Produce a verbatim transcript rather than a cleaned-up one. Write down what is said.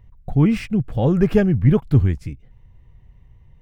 ক্ষয়িষ্ণু ফল দেখে আমি বিরক্ত হয়েছি।